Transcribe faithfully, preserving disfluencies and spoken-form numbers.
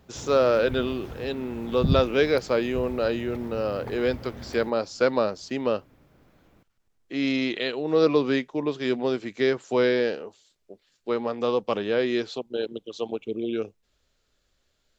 Es, ah, en el, en los Las Vegas hay un, hay un ah, evento que se llama SEMA, SEMA. Y eh, uno de los vehículos que yo modifiqué fue, fue mandado para allá y eso me, me causó mucho orgullo.